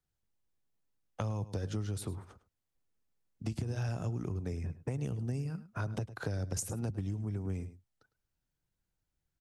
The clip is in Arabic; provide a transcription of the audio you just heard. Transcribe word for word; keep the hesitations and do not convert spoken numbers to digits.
اه، بتاع جورج وسوف. دي كده اول اغنيه. تاني اغنيه عندك آه، بستنى باليوم واليومين.